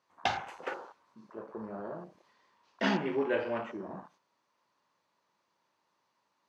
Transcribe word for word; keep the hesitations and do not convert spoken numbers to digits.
Donc la première erreur. Au niveau de la jointure. Hein.